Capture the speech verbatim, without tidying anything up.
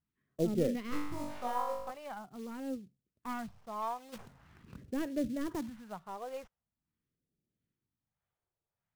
Okay. Um, the actual song, funny, a, a lot of our songs, not, not that this is a holiday